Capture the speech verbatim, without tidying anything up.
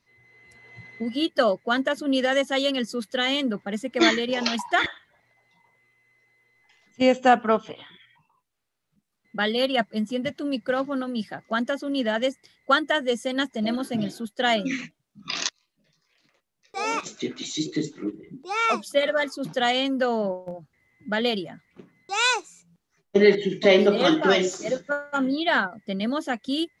Huguito, ¿cuántas unidades hay en el sustraendo? Parece que Valeria no está. Sí está, profe. Valeria, enciende tu micrófono, mija. ¿Cuántas unidades, cuántas decenas tenemos en el sustraendo? ¿Qué te hiciste, profe? Observa el sustraendo, Valeria. En el sustraendo, ¿cuánto es? Observa, mira, tenemos aquí